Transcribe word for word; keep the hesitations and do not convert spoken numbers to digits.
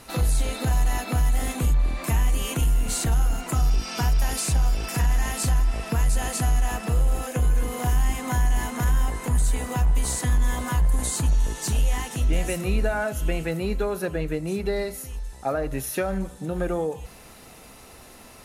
Bienvenidas, bienvenidos y bienvenides a la edición número